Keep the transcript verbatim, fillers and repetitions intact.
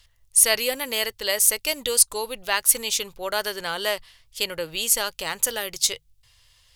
சரியான நேரத்துல second dose Covid vaccination போடாததுனால என்னோட வீசா கேன்சல் ஆயிடுச்சு.